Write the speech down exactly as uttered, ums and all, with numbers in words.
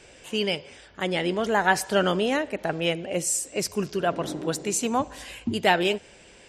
cine, añadimos la gastronomía, que también es, es cultura, por supuestísimo, y también